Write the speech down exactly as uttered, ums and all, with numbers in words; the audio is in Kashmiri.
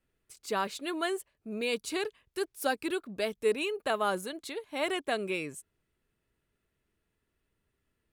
چاشنہِ منٛز میچھر تہٕ ژۄکرُک بہترین توازن چھ حیرت انگیز۔